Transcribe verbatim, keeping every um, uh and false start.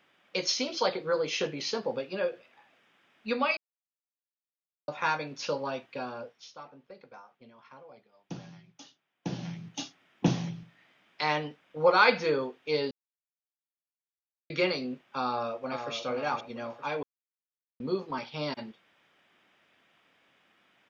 it seems like it really should be simple, but, you know, you might of having to, like, uh, stop and think about, you know, how do I go bang, bang. And what I do is, beginning, uh, when I first started out, you know, I would move my hand